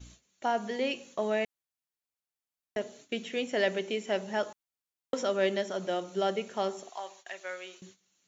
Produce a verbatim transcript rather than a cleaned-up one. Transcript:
Public awareness featuring celebrities have helped raise awareness of the bloody cause of Avery.